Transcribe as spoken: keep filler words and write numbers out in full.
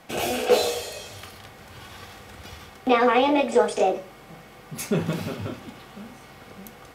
Now I am exhausted.